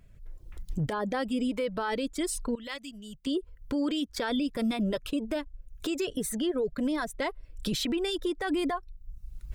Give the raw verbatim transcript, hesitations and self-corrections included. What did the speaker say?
दादागिरी दे बारे च स्कूलै दी नीति पूरी चाल्ली कन्नै नखिद्ध ऐ की जे इसगी रोकने आस्तै किश बी नेईं कीता गेदा।